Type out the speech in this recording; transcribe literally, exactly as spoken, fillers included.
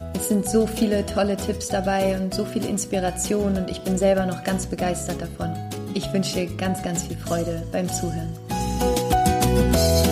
Es sind so viele tolle Tipps dabei und so viel Inspiration und ich bin selber noch ganz begeistert davon. Ich wünsche dir ganz, ganz viel Freude beim Zuhören.